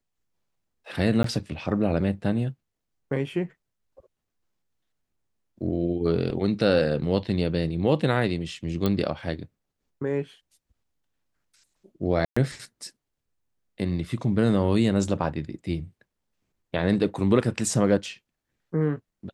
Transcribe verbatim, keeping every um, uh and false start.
تخيل نفسك في الحرب العالمية التانية ماشي. و... وانت مواطن ياباني، مواطن عادي، مش مش جندي او حاجة. ماشي. وعرفت ان في قنبلة نووية نازلة بعد دقيقتين. يعني انت القنبلة كانت لسه ما جاتش، امم